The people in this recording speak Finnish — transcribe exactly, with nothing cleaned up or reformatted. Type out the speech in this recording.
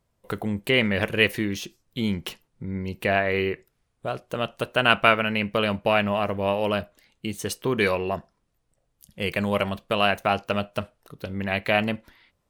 kuin Game Refuge incorporated, mikä ei välttämättä tänä päivänä niin paljon painoarvoa ole itse studiolla, eikä nuoremmat pelaajat välttämättä, kuten minäkään, niin